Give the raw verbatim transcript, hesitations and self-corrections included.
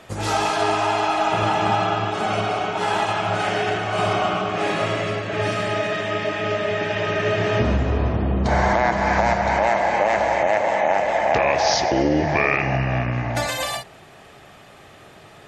Das Omen.